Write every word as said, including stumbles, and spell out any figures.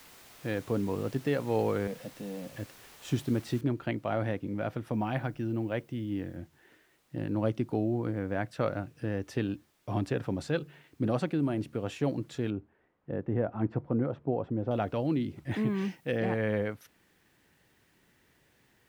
øh, på en måde. Og det er der, hvor øh, at, øh, at systematikken omkring biohacking, i hvert fald for mig, har givet nogle rigtig, øh, nogle rigtig gode øh, værktøjer øh, til at håndtere det for mig selv, men også har givet mig inspiration til øh, det her entreprenørspor, som jeg så har lagt oveni. Mm, ja. øh,